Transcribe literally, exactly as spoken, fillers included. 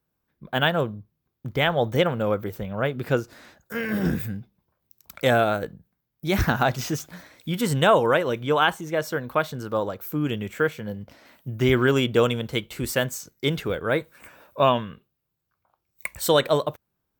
And I know damn well they don't know everything, right? Because, uh, yeah, I just, you just know, right? Like, you'll ask these guys certain questions about, like, food and nutrition, and they really don't even take two cents into it, right? Um, so, like, a, a